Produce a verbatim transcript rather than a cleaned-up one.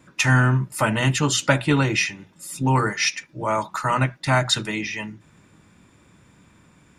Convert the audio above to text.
The term "financial speculation" flourished while chronic tax evasion